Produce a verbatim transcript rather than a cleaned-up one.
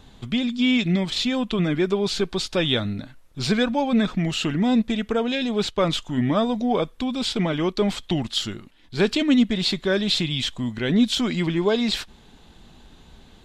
В Бельгии Новсеуту наведывался постоянно. Завербованных мусульман переправляли в испанскую Малагу, оттуда самолетом в Турцию. Затем они пересекали сирийскую границу и вливались в